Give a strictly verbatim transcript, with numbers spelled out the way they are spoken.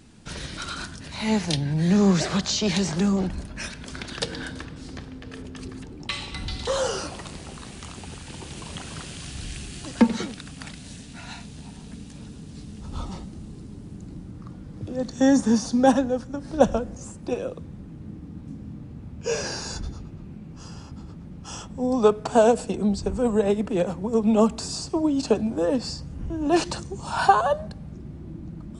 Heaven knows what she has known. It is the smell of the blood still. All the perfumes of Arabia will not sweeten this little hand.